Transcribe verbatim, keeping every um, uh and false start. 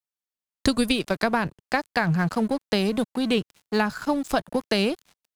Thưa quý vị và các bạn, các cảng hàng không quốc tế được quy định là không phận quốc tế.